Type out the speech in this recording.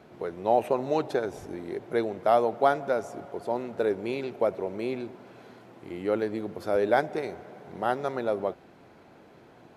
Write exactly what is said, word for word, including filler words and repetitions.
Pues no son muchas, y he preguntado cuántas, pues son tres mil, cuatro mil, y yo les digo, pues adelante, mándame las vacunas.